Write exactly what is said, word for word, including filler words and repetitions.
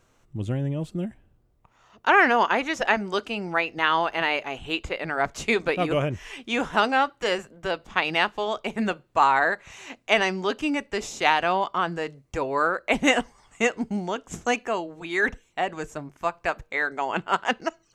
Was there anything else in there? I don't know. I just, I'm looking right now, and I, I hate to interrupt you, but oh, you go ahead. You hung up the, the pineapple in the bar, and I'm looking at the shadow on the door, and it, it looks like a weird head with some fucked up hair going on.